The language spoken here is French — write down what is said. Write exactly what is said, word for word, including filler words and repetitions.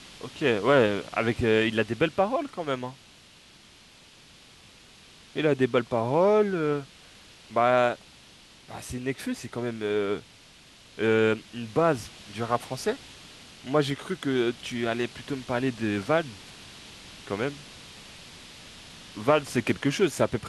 Ok, ouais, avec, euh, il a des belles paroles quand même, hein. Il a des belles paroles. euh, bah, bah, c'est Nekfeu, c'est quand même euh, euh, une base du rap français. Moi, j'ai cru que tu allais plutôt me parler de Val, quand même. Val, c'est quelque chose, c'est à peu près